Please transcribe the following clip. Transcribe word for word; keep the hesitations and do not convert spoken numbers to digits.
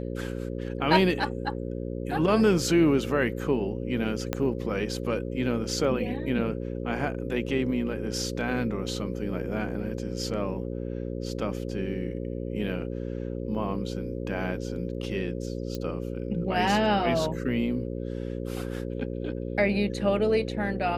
I mean, it, London Zoo is very cool. You know, it's a cool place, but you know, the selling. Yeah. You know, I had they gave me like this stand or something like that, and I had to sell stuff to you know, moms and dads and kids and stuff, and wow. ice, ice cream. Are you totally turned off